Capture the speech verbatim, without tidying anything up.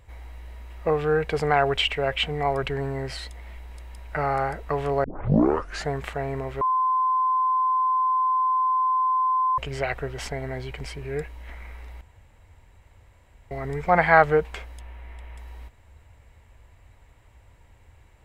over. It doesn't matter which direction. All we're doing is uh, overlay same frame over exactly the same as you can see here. One, we want to have it